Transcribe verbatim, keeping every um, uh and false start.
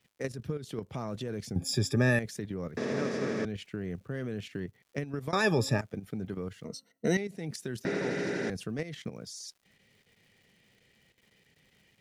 as opposed to apologetics and systematics. They do a lot of counseling ministry and prayer ministry, and revivals happen from the devotionalists. And then he thinks there's the transformationalists.